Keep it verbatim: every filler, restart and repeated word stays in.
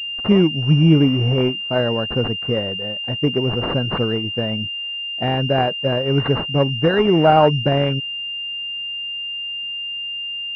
to really hate fireworks as a kid. I think it was a sensory thing, and that uh, it was just the very loud bang